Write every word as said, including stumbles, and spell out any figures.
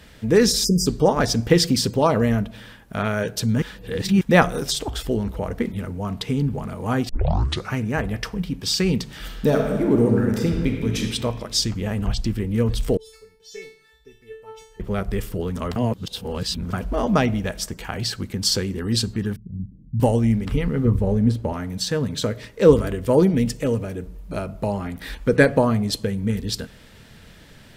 There's some supply, some pesky supply around uh, to me. Now, the stock's fallen quite a bit, you know, one ten, one oh eight, eighty-eight, now twenty percent. Now, you would ordinarily think big blue chip stock like C B A, nice dividend yields, fall twenty percent. There'd be a bunch of people out there falling over. Oh, voice and well, maybe that's the case. We can see there is a bit of volume in here. Remember, volume is buying and selling. So elevated volume means elevated uh, buying, but that buying is being met, isn't it?